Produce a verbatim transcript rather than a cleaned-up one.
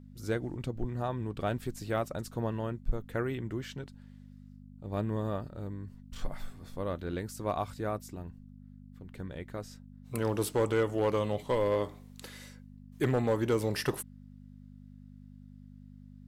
sehr gut unterbunden haben. Nur dreiundvierzig Yards, eins Komma neun per Carry im Durchschnitt. Da war nur, ähm, was war da? Der längste war acht Yards lang von Cam Akers. Ja, und das war der, wo er da noch äh, immer mal wieder so ein Stück